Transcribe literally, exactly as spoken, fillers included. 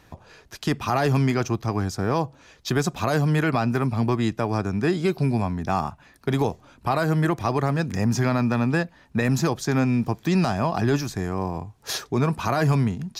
특히 발화 현미가 좋다고 해서요. 집에서 발화 현미를 만드는 방법이 있다고 하던데 이게 궁금합니다. 그리고 발화 현미로 밥을 하면 냄새가 난다는데 냄새 없애는 법도 있나요? 알려주세요. 오늘은 발화 현미,